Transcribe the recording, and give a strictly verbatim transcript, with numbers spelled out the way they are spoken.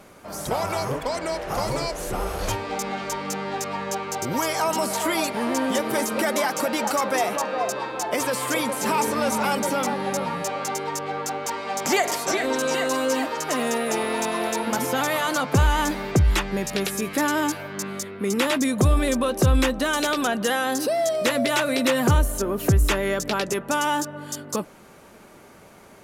Turn up, turn up, turn up. We on the street, you pescadi a Cody Gobe. It's the streets, hustlers anthem. Yes, yes, yes. My sorry, I'm not bad. Me pesca. Me nebi go me bottom me down on my dad. They be a with the hustle, free say a party pa.